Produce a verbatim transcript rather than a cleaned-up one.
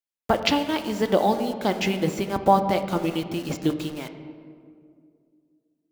But China isn't the only country the Singapore tech community is looking at.